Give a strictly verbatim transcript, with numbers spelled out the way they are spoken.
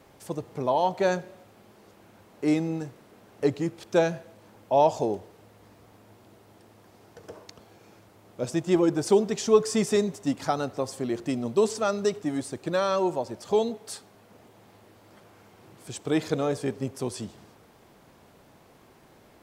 von den Plagen in Ägypten angekommen. Weiss nicht, die, die in der Sonntagsschule waren, die kennen das vielleicht in- und auswendig, die wissen genau, was jetzt kommt. Ich verspreche euch, es wird nicht so sein.